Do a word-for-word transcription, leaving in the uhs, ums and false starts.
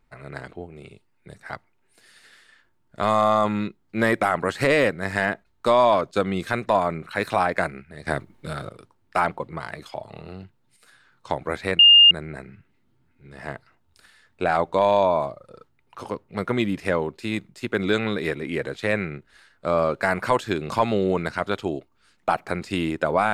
นานาพวกนี้นะครับในต่างประเทศนะฮะก็จะมีขั้นตอนคล้ายๆกันนะครับตามกฎหมายของของประเทศนั้นๆนะฮะแล้วก็มันก็มีดีเทลที่ที่เป็นเรื่องละเอียดละเอียดเช่นการเข้าถึงข้อมูลนะครับจะถูกตัดทันทีแต่ว่า